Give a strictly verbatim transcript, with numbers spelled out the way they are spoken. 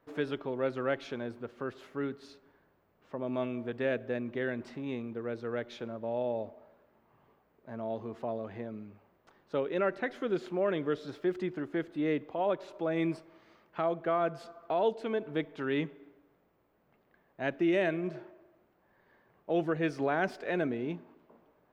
physical resurrection as the first fruits from among the dead, then guaranteeing the resurrection of all and all who follow him. So in our text for this morning, verses fifty through fifty-eight, Paul explains how God's ultimate victory at the end over his last enemy